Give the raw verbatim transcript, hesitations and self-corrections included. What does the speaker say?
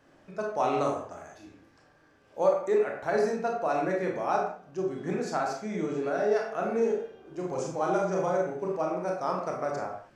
तक पालना होता है और इन अट्ठाईस दिन तक पालने के बाद जो विभिन्न शासकीय योजनाएं या अन्य जो पशुपालक जो हमारे कुक्कुट पालन का काम करना चाहते